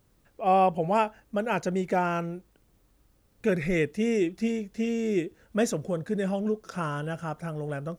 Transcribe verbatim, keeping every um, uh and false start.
เอ่อผมว่ามันอาจจะมีการเกิดเหตุที่ที่ที่ไม่สมควรขึ้นในห้องลูกค้านะครับทางโรงแรมต้อง